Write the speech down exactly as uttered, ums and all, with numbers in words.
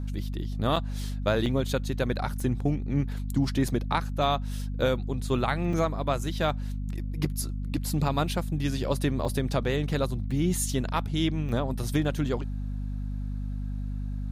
wichtig, ne? Weil Ingolstadt steht da mit achtzehn Punkten, du stehst mit acht da ähm, und so langsam aber sicher gibt's gibt's ein paar Mannschaften, die sich aus dem aus dem Tabellenkeller so ein bisschen abheben, ne? Und das will natürlich auch